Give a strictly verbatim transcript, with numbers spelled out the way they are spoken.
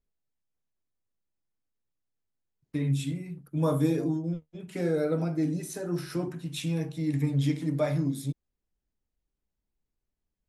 Entendi. Uma vez, um um que era uma delícia era o chopp que tinha, que ele vendia aquele barrilzinho.